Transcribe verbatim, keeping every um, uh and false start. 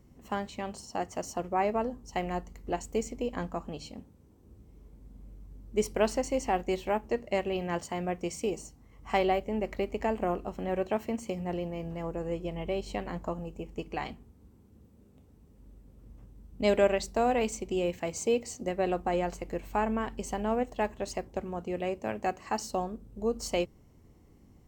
functions such as survival, synaptic plasticity, and cognition. These processes are disrupted early in Alzheimer's disease, highlighting the critical role of neurotrophin signaling in neurodegeneration and cognitive decline. NeuroRestore A C D A fifty-six, developed by AlzeCure Pharma, is a novel T R K receptor modulator that has shown good safety